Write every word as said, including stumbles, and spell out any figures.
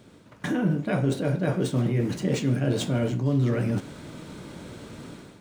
And that was that, that was the only invitation we had as far as guns rang.